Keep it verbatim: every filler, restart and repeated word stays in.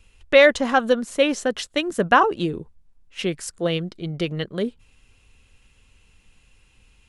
bear to have them say such things about you!" she exclaimed indignantly.